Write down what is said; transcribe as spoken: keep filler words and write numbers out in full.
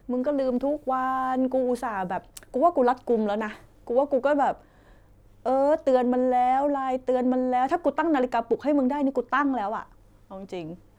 มึงก็ลืมทุกวันกูอุตส่าห์แบบกูว่ากูรัดกุมแล้วนะกูว่ากูก็แบบเออเตือนมันแล้วไลน์เตือนมันแล้วถ้ากูตั้งนาฬิกาปลุกให้มึงได้นี่กูตั้งแล้วอะเอาจริง